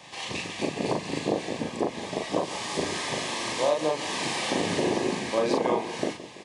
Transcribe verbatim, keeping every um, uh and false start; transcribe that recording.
Ладно, возьмем.